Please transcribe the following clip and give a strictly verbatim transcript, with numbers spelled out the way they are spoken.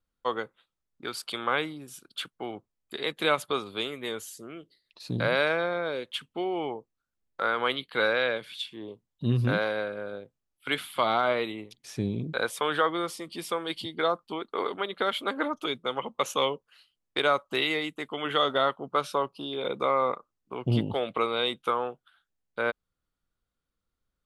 joga. E os que mais, tipo, entre aspas, vendem assim, Sim. é tipo é, Minecraft, Uhum. é, Free Fire. Sim. É, são jogos assim que são meio que gratuitos. O Minecraft não é gratuito, né? Mas o pessoal pirateia e tem como jogar com o pessoal que é da, do que Uhum. compra, né? Então,